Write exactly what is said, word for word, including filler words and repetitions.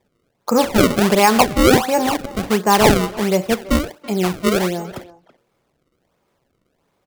Cruces entre ambas posiciones resultaron en defectos en los híbridos.